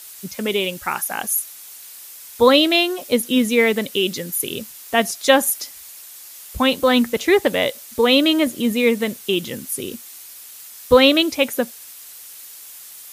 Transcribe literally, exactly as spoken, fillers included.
intimidating process. Blaming is easier than agency. That's just point blank the truth of it. Blaming is easier than agency. Blaming takes the